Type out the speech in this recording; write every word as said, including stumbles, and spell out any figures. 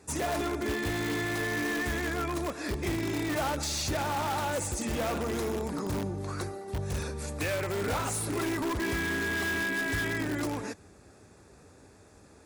Я любил, и от счастья был глуп. В первый раз пригубил.